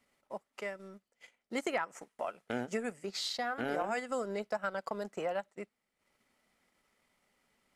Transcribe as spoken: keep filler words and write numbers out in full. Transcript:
och um, lite grann fotboll. Mm. Eurovision, mm. jag har ju vunnit och han har kommenterat i